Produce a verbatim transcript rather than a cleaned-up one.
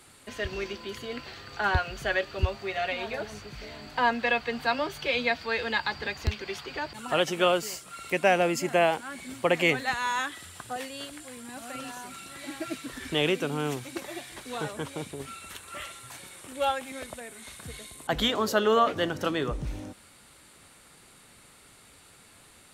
Es ser muy difícil um, saber cómo cuidar a ellos, um, pero pensamos que ella fue una atracción turística. Hola chicos, ¿qué tal la visita por aquí? Hola. Hola. Negrito, nos vemos. Wow. Wow, dijo el perro. Aquí un saludo de nuestro amigo.